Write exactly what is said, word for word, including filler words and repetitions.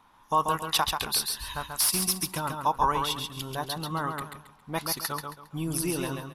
Other chapters have since begun operation in Latin America, Mexico, New Zealand,